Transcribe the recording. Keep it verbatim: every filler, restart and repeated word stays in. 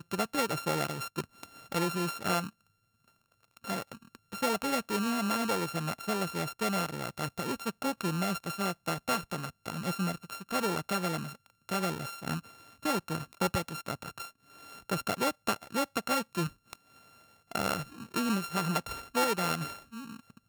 liittyvä tietosuojariski. Eli siis ää, siellä pidettiin ihan mahdollisena sellaisia skenaarioita, että itse kukin meistä saattaa tahtomattaan esimerkiksi kadulla kävellessään joutua opetusdataksi. Koska jotta, jotta kaikki ää, ihmishahmot voidaan